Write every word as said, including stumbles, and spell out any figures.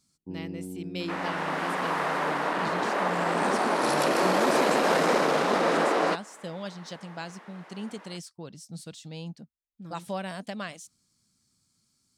Né, nesse meio da das A gente tem muitas cores, não só essa base com já estão, a gente já tem base com trinta e três cores no sortimento. Lá Nossa. Fora até mais.